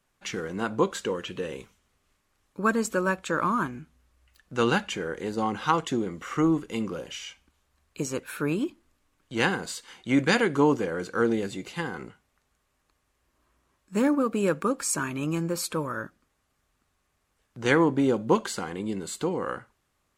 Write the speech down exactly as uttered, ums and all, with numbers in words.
lecture in that bookstore today. What is the lecture on? The lecture is on how to improve English. Is it free? Yes, you'd better go there as early as you can. There will be a book signing in the store. There will be a book signing in the store.